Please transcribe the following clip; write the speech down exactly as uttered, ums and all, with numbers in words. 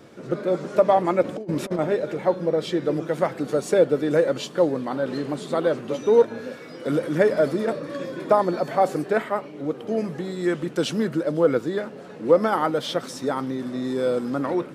بالطبع معناها تقوم ثم هيئه الحكم الرشيده مكافحه الفساد. هذه الهيئه باش تكون معناها اللي منصوص عليها بالدستور. الهيئه هذه تعمل الابحاث نتاعها وتقوم بتجميد الاموال هذه وما على الشخص يعني اللي المنعوت